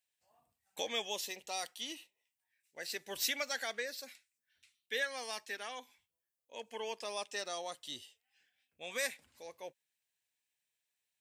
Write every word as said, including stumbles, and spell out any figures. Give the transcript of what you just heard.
Como eu vou sentar aqui, vai ser por cima da cabeça, pela lateral ou por outra lateral aqui. Vamos ver? Colocar o